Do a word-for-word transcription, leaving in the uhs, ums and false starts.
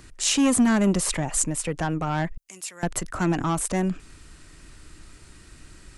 She is not in distress, Mister Dunbar, interrupted Clement Austin.